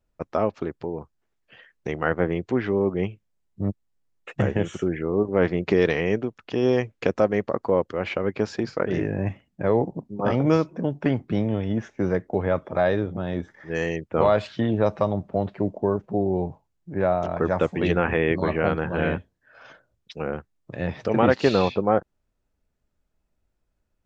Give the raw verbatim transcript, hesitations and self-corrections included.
tal. Eu falei, pô, Neymar vai vir pro jogo, hein? Hum. Vai vir pro jogo, vai vir querendo, porque quer estar bem pra Copa. Eu achava que ia ser isso Pois aí. é. Eu ainda Mas, tenho um tempinho aí, se quiser correr atrás, mas é, eu então, acho que já tá num ponto que o corpo o já, corpo já tá foi, pedindo não, não arrego já, né? acompanha. É, é. É Tomara que não, triste. tomara,